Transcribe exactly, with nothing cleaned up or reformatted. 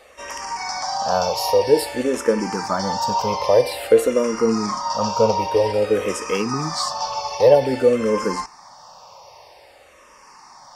Uh, so this video is going to be divided into three parts. First of all, I'm going to, I'm going to be going over his A moves. Then I'll be going over his